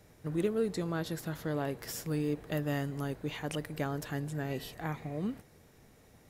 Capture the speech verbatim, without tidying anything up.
We didn't really do much except for like sleep, and then like we had like a Galentine's night at home.